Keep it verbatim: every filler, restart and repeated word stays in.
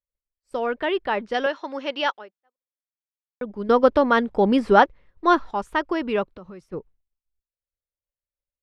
চৰকাৰী কাৰ্যালয়সমূহে দিয়া অত্যাৱশ্যকীয় গুণগত মান কমি যোৱাত মই সঁচাকৈয়ে বিৰক্ত হৈছোঁ।